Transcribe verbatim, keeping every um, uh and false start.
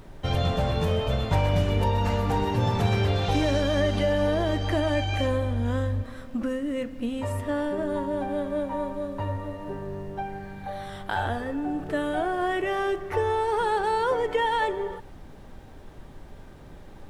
Tiada kata berpisah antara kau dan